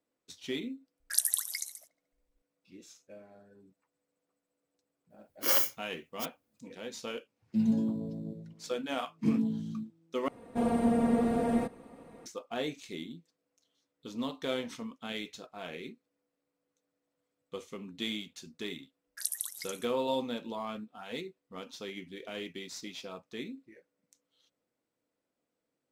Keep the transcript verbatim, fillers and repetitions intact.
G? Yes. Uh, uh, A, right? Okay, yeah. so so now the the A key is not going from A to A, but from D to D. So go along that line A, right? So you do A, B, C sharp, D. Yeah.